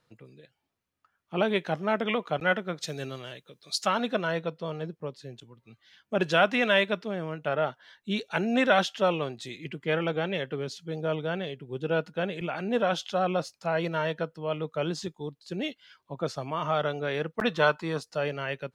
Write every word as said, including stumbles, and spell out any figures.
ఉంటుంది. అలాగే కర్ణాటకలో కర్ణాటకకు చెందిన నాయకత్వం, స్థానిక నాయకత్వం అనేది ప్రోత్సహించబడుతుంది. మరి జాతీయ నాయకత్వం ఏమంటారా? ఈ అన్ని రాష్ట్రాల్లోంచి ఇటు కేరళ గాని, అటు వెస్ట్ బెంగాల్ గాని, ఇటు గుజరాత్ కానీ ఇలా అన్ని రాష్ట్రాల స్థాయి నాయకత్వాలు కలిసి కూర్చుని ఒక సమాహారంగా ఏర్పడి జాతీయ స్థాయి నాయకత్వం